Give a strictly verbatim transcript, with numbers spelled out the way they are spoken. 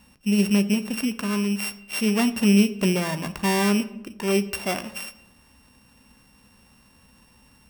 These magnificent garments she went to meet the man upon the great terrace.